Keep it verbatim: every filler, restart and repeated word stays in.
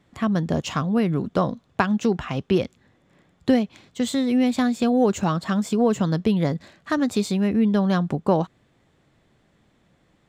他们的肠胃蠕动，帮助排便。对，就是因为像一些卧床长期卧床的病人，他们其实因为运动量不够，